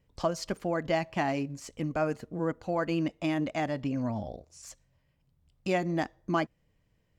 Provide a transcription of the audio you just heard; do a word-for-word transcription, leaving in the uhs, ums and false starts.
close to four decades in both reporting and editing roles. In my